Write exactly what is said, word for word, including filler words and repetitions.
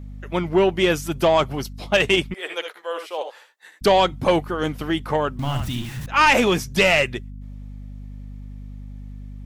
when Wilby as the dog was playing in the commercial dog poker and three-card Monty. I was dead.